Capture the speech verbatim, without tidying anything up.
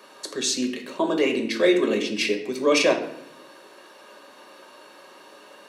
perceived accommodating trade relationship with Russia.